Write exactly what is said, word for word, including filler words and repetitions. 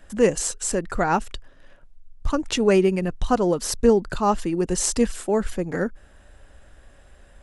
"This," said Kraft, punctuating in a puddle of spilled coffee with a stiff forefinger.